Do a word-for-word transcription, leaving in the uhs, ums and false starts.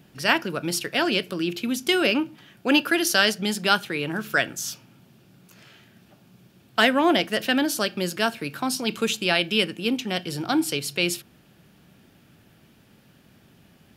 Exactly what Mister Elliot believed he was doing when he criticized Miz Guthrie and her friends. Ironic that feminists like Miz Guthrie constantly push the idea that the internet is an unsafe space